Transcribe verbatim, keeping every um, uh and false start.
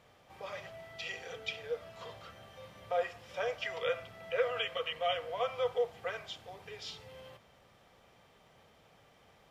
My dear, dear cook, I thank you and everybody, my wonderful friends, for this.